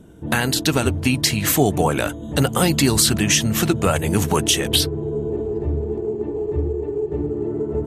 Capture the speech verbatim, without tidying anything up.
and developed the T four boiler, an ideal solution for the burning of wood chips.